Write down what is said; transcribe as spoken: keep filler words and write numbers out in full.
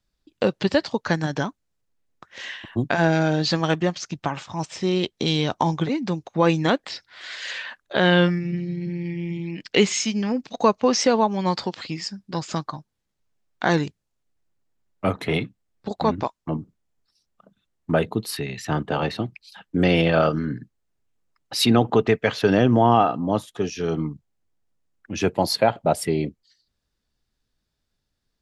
Euh, peut-être au Canada. Mhm. Euh, j'aimerais bien parce qu'ils parlent français et anglais, donc why not? Euh, et sinon, pourquoi pas aussi avoir mon entreprise dans cinq ans? Allez, Ok. pourquoi Mhm. pas? Bon, bah écoute, c'est c'est intéressant. Mais euh, sinon, côté personnel, moi, moi, ce que je, je pense faire, bah, c'est